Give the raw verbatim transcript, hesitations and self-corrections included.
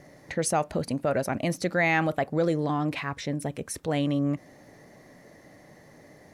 herself posting photos on Instagram with like really long captions, like explaining